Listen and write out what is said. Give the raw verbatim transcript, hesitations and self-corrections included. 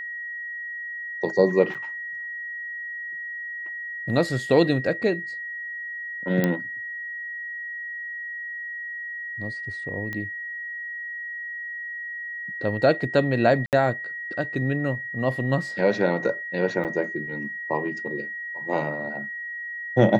انت بتهزر. النصر السعودي متأكد؟ امم النصر السعودي. انت متأكد؟ طب من اللعيب بتاعك متأكد منه ان هو في يا النصر؟ باشا انا متأ... يا باشا انا متأكد من تعبيط ولا ايه؟ ما